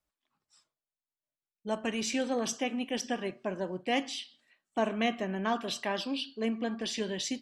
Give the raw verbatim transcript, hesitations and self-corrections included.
L'aparició de les tècniques de reg per degoteig permeten, en altres casos, la implantació de sites